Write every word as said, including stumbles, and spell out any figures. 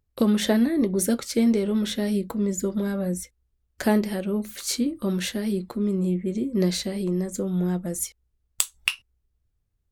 Omushana niguza kukyendeera omu shaaha ikumi z'omwabazyo kandi hariho obufuki omu shaaha ikumi niibiri na shaaha ina z'omumwabazyo.